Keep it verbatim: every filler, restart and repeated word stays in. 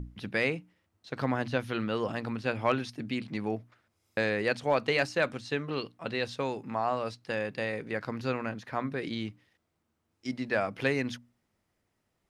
tilbage, så kommer han til at følge med, og han kommer til at holde et stabilt niveau. Uh, jeg tror, at det jeg ser på Simple, og det jeg så meget også, da, da vi har kommenteret nogle af hans kampe i, i de der play-ins,